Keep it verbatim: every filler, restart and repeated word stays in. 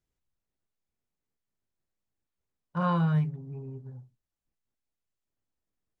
Ai, menina.